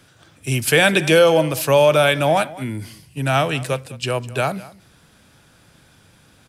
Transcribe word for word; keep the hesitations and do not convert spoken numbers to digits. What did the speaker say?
He found a girl on the Friday night and, you know, he got the job done.